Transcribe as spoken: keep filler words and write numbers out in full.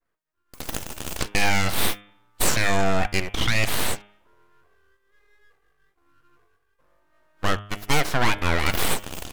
is to increase, well, it's not for right now,